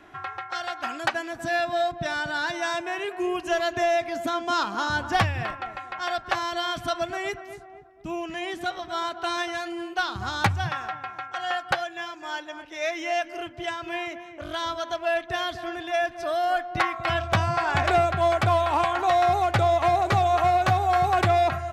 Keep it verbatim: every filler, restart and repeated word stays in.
अरे धन धन से वो प्यारा या मेरी गुजर देख समाज अरे प्यारा सब नहीं तू नहीं सब बात अंदाज अरे कोना मालूम के एक रुपया में रावत बेटा सुन ले छोटी कटा